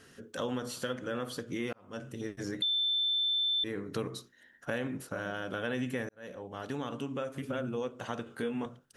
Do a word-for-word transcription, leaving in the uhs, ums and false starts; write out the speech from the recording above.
اول ما تشتغل تلاقي نفسك ايه عمال تهز ايه وترقص. فاهم؟ فالاغاني دي كانت رايقه. وبعديهم على طول بقى في بقى اللي هو اتحاد القمه،